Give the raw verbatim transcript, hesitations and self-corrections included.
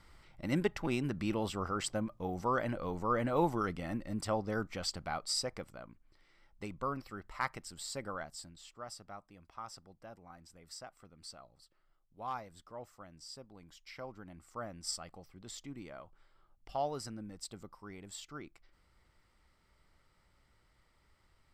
And in between, the Beatles rehearse them over and over and over again until they're just about sick of them. They burn through packets of cigarettes and stress about the impossible deadlines they've set for themselves. Wives, girlfriends, siblings, children, and friends cycle through the studio. Paul is in the midst of a creative streak.